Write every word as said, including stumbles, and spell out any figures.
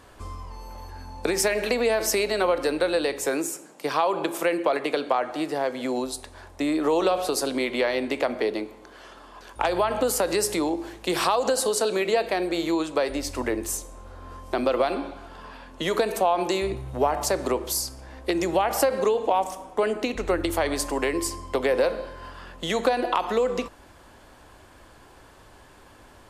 Recently, we have seen in our general elections how different political parties have used the role of social media in the campaigning. I want to suggest you how the social media can be used by the students. Number one, you can form the WhatsApp groups. In the WhatsApp group of twenty to twenty-five students together, you can upload the